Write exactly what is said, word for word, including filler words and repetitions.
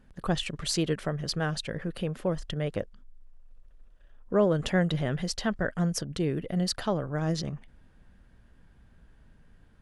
The question proceeded from his master, who came forth to make it. Roland turned to him, his temper unsubdued, and his colour rising.